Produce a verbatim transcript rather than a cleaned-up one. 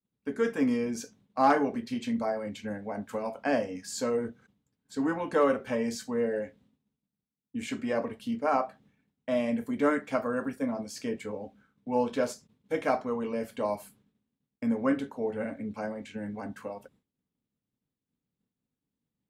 The good thing is I will be teaching Bioengineering one twelve A, so, so we will go at a pace where you should be able to keep up, and if we don't cover everything on the schedule, we'll just pick up where we left off in the winter quarter in Bioengineering one twelve.